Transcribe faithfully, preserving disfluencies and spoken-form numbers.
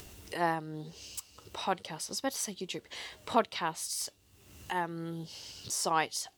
um, podcasts, I was about to say YouTube, podcasts um, site